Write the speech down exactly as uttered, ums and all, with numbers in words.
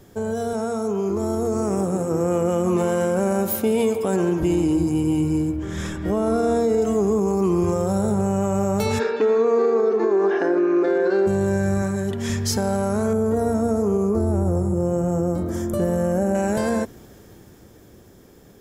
الله ما في قلبي غير الله نور محمد صلى الله